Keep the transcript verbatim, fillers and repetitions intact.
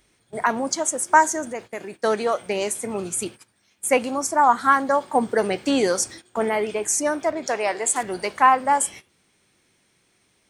a muchos espacios del territorio de este municipio. Seguimos trabajando comprometidos con la Dirección Territorial de Salud de Caldas